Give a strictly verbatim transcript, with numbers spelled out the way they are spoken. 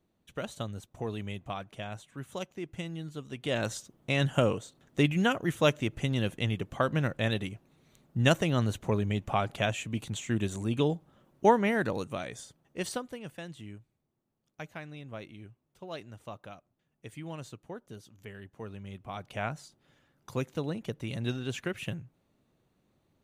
expressed on this poorly made podcast reflect the opinions of the guest and host. They do not reflect the opinion of any department or entity. Nothing on this poorly made podcast should be construed as legal or marital advice. If something offends you, I kindly invite you to lighten the fuck up. If you want to support this very poorly made podcast, click the link at the end of the description.